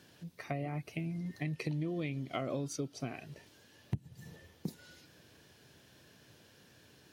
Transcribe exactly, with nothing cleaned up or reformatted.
Kayaking and canoeing are also planned.